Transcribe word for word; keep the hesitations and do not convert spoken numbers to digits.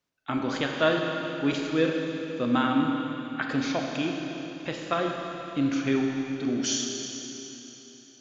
Amgylchiadau, gweithwyr, fy mam, ac yn llogi pethau unrhyw drws.